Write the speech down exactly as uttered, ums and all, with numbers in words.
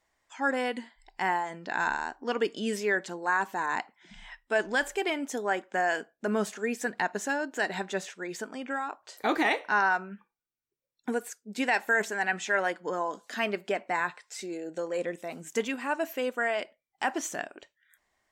lighthearted and uh, a little bit easier to laugh at. But let's get into like the the most recent episodes that have just recently dropped. Okay. Um, let's do that first, and then I'm sure like we'll kind of get back to the later things. Did you have a favorite episode?